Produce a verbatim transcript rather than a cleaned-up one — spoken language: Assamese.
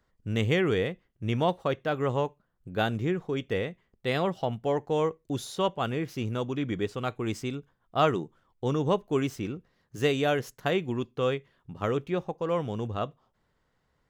নেহৰুৱে নিমখ সত্যাগ্ৰহক গান্ধীৰ সৈতে তেওঁৰ সম্পৰ্কৰ উচ্চ পানীৰ চিহ্ন বুলি বিবেচনা কৰিছিল আৰু অনুভৱ কৰিছিল যে ইয়াৰ স্থায়ী গুৰুত্বই ভাৰতীয়সকলৰ মনোভাৱ